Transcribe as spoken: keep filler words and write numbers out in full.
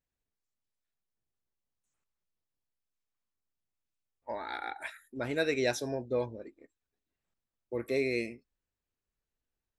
Joa, imagínate que ya somos dos, marica. Porque